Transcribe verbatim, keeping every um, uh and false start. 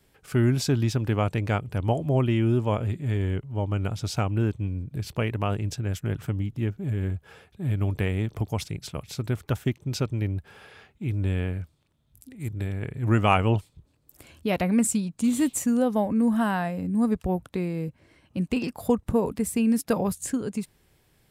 følelse, ligesom det var dengang, da mormor levede, hvor, øh, hvor man altså samlede den spredte meget international familie øh, øh, nogle dage på Gråsten Slot. Så det, der fik den sådan en, en, øh, en øh, revival. Ja, der kan man sige, i disse tider, hvor nu har, nu har vi brugt øh, en del krudt på det seneste års tid, og de